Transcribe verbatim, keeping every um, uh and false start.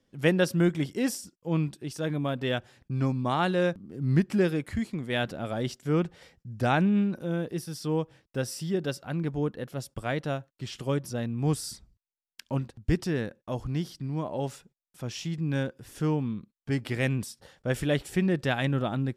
wenn das möglich ist und ich sage mal, der normale mittlere Küchenwert erreicht wird, dann äh, ist es so, dass hier das Angebot etwas breiter gestreut sein muss. Und bitte auch nicht nur auf verschiedene Firmen begrenzt, weil vielleicht findet der ein oder andere